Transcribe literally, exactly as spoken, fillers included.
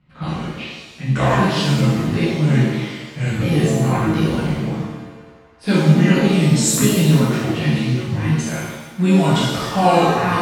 college. And college is no longer big money, and it is not a deal anymore. So merely in speaking or projecting your mindset, we want to call out